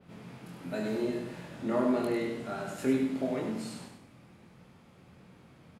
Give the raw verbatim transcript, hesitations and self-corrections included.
But you need normally uh, three points.